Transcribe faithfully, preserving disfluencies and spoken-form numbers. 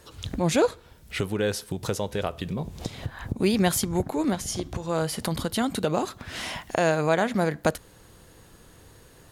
Bonjour. Je vous laisse vous présenter rapidement. Oui, merci beaucoup. Merci pour euh, cet entretien, tout d'abord. Euh, voilà, je m'appelle Patrick.